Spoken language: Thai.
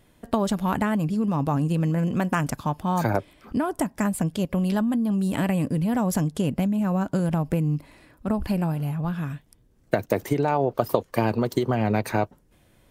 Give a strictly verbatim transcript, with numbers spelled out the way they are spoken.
โตเฉพาะด้านอย่างที่คุณหมอบอกจริงๆมันมันมันต่างจากคอพอกนอกจากการสังเกตตรงนี้แล้วมันยังมีอะไรอย่างอื่นให้เราสังเกตได้ไหมคะว่าเออเราเป็นโรคไทรอยด์แล้วอะค่ะจากจากที่เล่าประสบการณ์เมื่อกี้มานะครับ